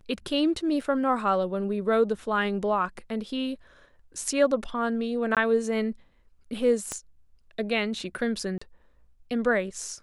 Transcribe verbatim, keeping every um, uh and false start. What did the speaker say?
It came to me from Norhala when we rode the flying block, and he sealed upon me when I was in his, again she crimsoned, embrace.